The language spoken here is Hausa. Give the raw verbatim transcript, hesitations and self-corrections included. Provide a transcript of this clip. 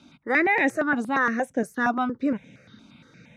Ranar Asabar za a haska sabon fim.